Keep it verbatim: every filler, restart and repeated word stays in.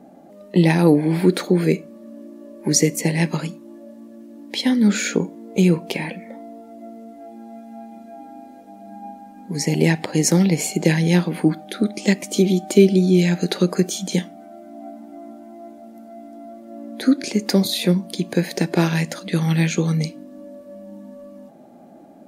Là où vous vous trouvez, vous êtes à l'abri, bien au chaud et au calme. Vous allez à présent laisser derrière vous toute l'activité liée à votre quotidien, toutes les tensions qui peuvent apparaître durant la journée.